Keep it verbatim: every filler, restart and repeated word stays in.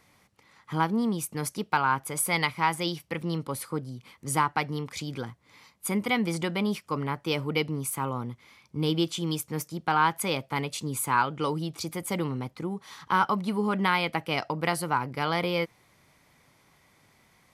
Hlavní místnosti paláce se nacházejí v prvním poschodí, v západním křídle. Centrem vyzdobených komnat je hudební salon. Největší místností paláce je taneční sál, dlouhý třicet sedm metrů, a obdivuhodná je také obrazová galerie